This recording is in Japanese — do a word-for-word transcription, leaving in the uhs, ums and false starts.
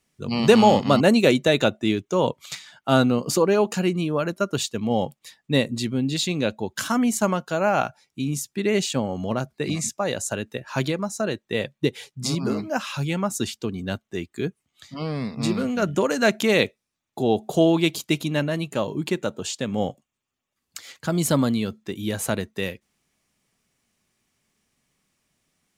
でも、まあ何が言いたいかっていうと、あの、それを仮に言われたとしても、ね、自分自身がこう、神様からインスピレーションをもらって、インスパイアされて、励まされて、で、自分が励ます人になっていく。うん、自分がどれだけ、こう、攻撃的な何かを受けたとしても、神様によって癒されて、